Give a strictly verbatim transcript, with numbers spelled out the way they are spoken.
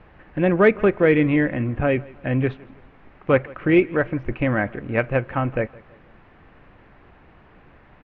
And then right click right in here and type and just click create reference to camera actor. You have to have context.